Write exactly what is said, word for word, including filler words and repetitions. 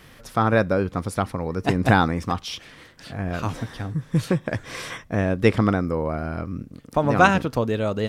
Fan rädda utanför straffområdet i en träningsmatch. Eh, ja, kan. eh, det kan man ändå... Eh, fan vad ja, värt att ta det röda